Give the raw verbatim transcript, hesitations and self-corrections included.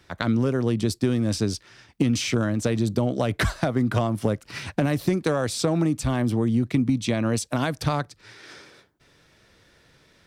I'm literally just doing this as insurance. I just don't like having conflict. And I think there are so many times where you can be generous. And I've talked